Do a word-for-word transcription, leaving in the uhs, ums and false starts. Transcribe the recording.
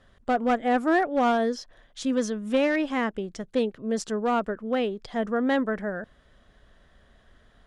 But whatever it was, she was very happy to think Mister Robert Waite had remembered her.